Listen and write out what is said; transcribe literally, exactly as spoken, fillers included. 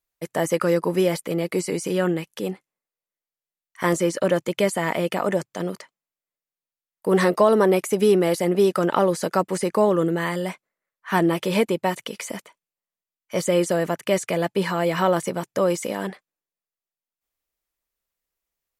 Laittaisiko joku viestin ja kysyisi jonnekin. Hän siis odotti kesää eikä odottanut. Kun hän kolmanneksi viimeisen viikon alussa kapusi Koulunmäelle, hän näki heti pätkikset. He seisoivat keskellä pihaa ja halasivat toisiaan.